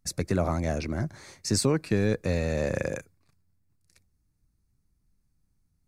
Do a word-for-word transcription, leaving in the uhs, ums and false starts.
respecter leur engagement. C'est sûr que euh,